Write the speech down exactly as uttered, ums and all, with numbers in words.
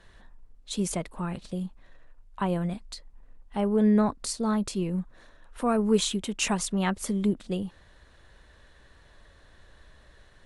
she said quietly. "I own it. I will not lie to you, for I wish you to trust me absolutely."